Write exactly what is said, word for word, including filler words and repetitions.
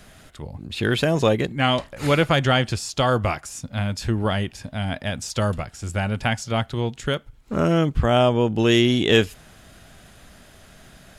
Sure sounds like it. Now, what if I drive to Starbucks uh, to write uh, at Starbucks? Is that a tax-deductible trip? Uh, probably. If